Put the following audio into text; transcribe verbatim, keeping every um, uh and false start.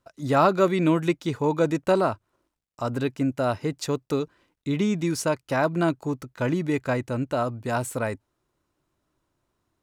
ಯಾ ಗವಿ ನೋಡ್ಲಿಕ್ಕಿ ಹೋಗದಿತ್ತಲಾ ಅದ್ರಕಿಂತಾ ಹೆಚ್ಚ್ ಹೊತ್ತು ಇಡೀ ದಿವ್ಸ ಕ್ಯಾಬ್ನ್ಯಾಗ್ ಕೂತ್ ಕಳೀಬೇಕಾಯ್ತಂತ ಬ್ಯಾಸ್ರಾಯ್ತ್.